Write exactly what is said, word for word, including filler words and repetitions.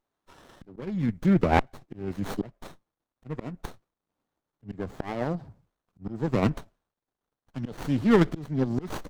The way you do that is you select an event, and you go File, Move Event, and you'll see here it gives me a list